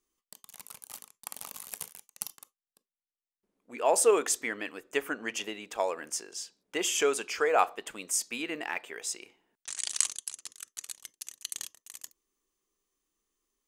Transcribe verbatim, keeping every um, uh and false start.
We also experiment with different rigidity tolerances. This shows a trade-off between speed and accuracy.